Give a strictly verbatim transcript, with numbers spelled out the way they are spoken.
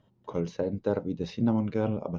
Call center wie der Cinnamon Girl, aber